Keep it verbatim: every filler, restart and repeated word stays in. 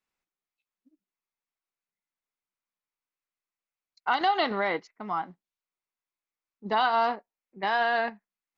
Unknown and rich. Come on. Duh. Duh.